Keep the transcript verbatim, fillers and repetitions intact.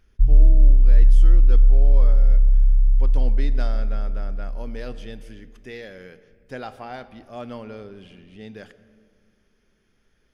pour être sûr de ne pas, euh, pas tomber dans, dans, dans, dans « Ah oh merde, j'écoutais euh, telle affaire, puis ah oh non, là, je viens de